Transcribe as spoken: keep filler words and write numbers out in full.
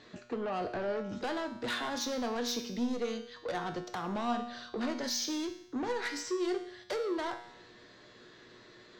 كله على الأرض. البلد بحاجة لورشة كبيرة وإعادة أعمار، وهذا الشيء ما رح يصير إلا